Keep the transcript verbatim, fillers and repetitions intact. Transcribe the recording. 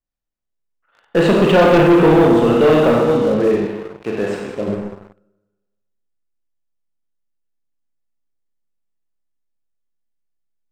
Eso he escuchado que es muy común, sobre todo en Cancún también, que te también.